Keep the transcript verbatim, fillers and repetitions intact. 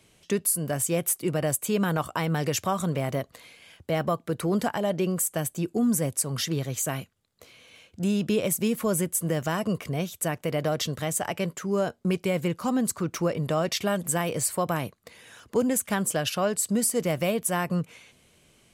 stützen, dass jetzt über das Thema noch einmal gesprochen werde. Baerbock betonte allerdings, dass die Umsetzung schwierig sei. Die B S W-Vorsitzende Wagenknecht sagte der deutschen Presseagentur, mit der Willkommenskultur in Deutschland sei es vorbei. Bundeskanzler Scholz müsse der Welt sagen,